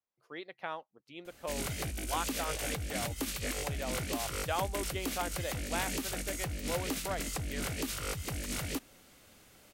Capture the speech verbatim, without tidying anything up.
create an account, redeem the code, LOCKEDONNHL, get twenty dollars off. Download Game Time today. Last minute tickets, lowest price, guaranteed.